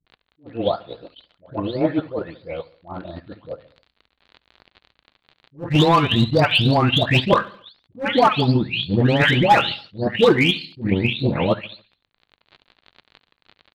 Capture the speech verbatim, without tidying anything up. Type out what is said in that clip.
Would you like this? One Andrew Cody Show. I'm Andrew Cody. Ricky Morrissey deaths in one second work. We're talking movies in American Life. And a series means, you know what?